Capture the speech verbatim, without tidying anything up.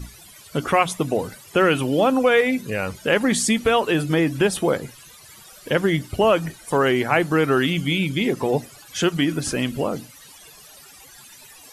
across the board. There is one way. Yeah. Every seatbelt is made this way. Every plug for a hybrid or E V vehicle should be the same plug.